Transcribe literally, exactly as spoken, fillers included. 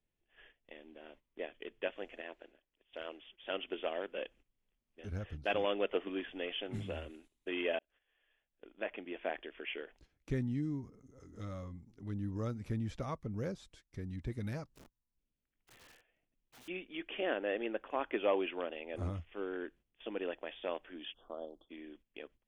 And, uh, yeah, it definitely can happen. It sounds sounds bizarre, but yeah, it happens. That along with the hallucinations, um, the uh, that can be a factor for sure. Can you, um, when you run, can you stop and rest? Can you take a nap? You you can. I mean, the clock is always running, and uh-huh. for somebody like myself who's trying to, you know,